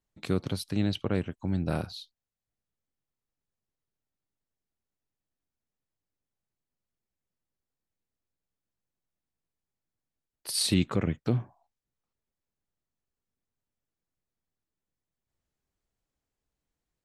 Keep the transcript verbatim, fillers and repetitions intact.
¿Qué otras tienes por ahí recomendadas? Sí, correcto.